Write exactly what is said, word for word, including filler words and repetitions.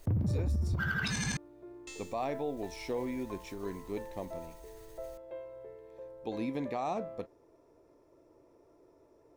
exists, the Bible will show you that you're in good company. Believe in God, but